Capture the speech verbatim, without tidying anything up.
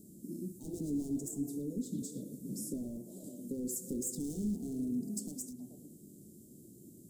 I'm in a long-distance relationship, so there's FaceTime and text.